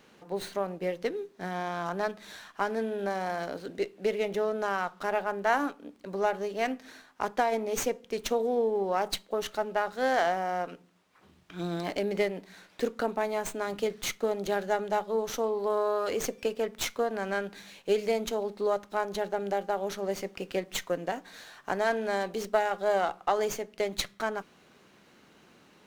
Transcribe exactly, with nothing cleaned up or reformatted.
Бул суроону бердим. Анан анын берген жообуна караганда булар деген атайын эсепти чогуу ачып коюшкандагы эмеден түрк компаниясынан келип түшкөн жардамдагы ошол эсепке келип түшкөн, анан элден чогултулуп аткан жардамдар дагы ошол эсепке келип түшкөн да. Анан биз баягы ал эсептен чыккан